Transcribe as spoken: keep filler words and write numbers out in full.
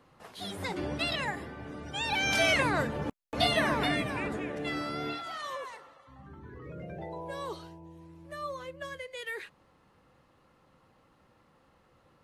He's a knitter! Knitter! Knitter! Knitter! No! No, I'm not a knitter!